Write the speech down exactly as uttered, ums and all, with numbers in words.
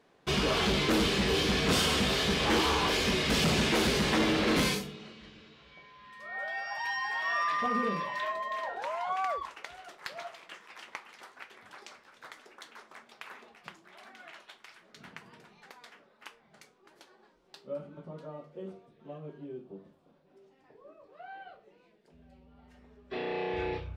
到这里。We gaan met elkaar echt langer hier komt.